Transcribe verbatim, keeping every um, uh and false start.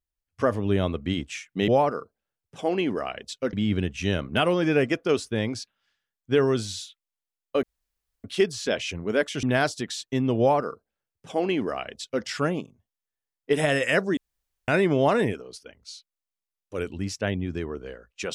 preferably on the beach, maybe water, pony rides, or maybe even a gym. Not only did I get those things, there was a kids session with extra gymnastics in the water, pony rides, a train. It had everything. I didn't even want any of those things, but at least I knew they were there. Just